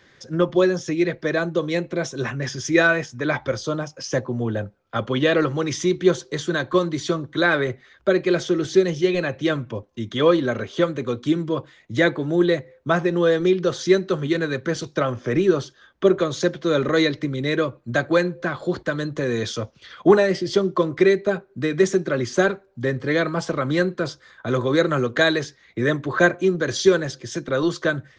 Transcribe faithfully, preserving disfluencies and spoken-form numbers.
No pueden seguir esperando mientras las necesidades de las personas se acumulan. Apoyar a los municipios es una condición clave para que las soluciones lleguen a tiempo y que hoy la región de Coquimbo ya acumule más de nueve mil doscientos millones de pesos transferidos por concepto del royalty minero da cuenta justamente de eso. Una decisión concreta de descentralizar, de entregar más herramientas a los gobiernos locales y de empujar inversiones que se traduzcan